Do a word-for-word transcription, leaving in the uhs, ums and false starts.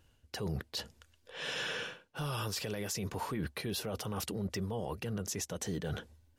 tungt. Han ska läggas in på sjukhus för att han haft ont i magen den sista tiden.